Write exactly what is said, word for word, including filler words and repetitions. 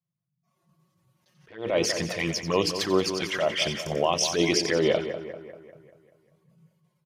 Paradise contains most tourist attractions in the Las Vegas area.